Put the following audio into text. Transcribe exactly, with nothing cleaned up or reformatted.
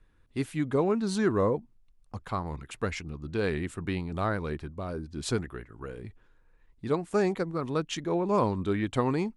If you go into zero, a common expression of the day for being annihilated by the disintegrator ray, you don't think I'm going to let you go alone, do you, Tony?